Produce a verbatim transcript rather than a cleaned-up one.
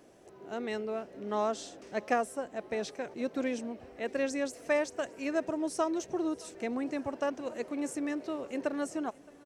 Amêndoa, nós, a caça, a pesca e o turismo. É três dias de festa e da promoção dos produtos, que é muito importante, é conhecimento internacional.